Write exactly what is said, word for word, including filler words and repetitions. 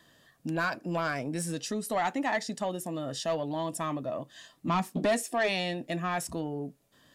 Not lying. This is a true story. I think I actually told this on the show a long time ago. My best friend in high school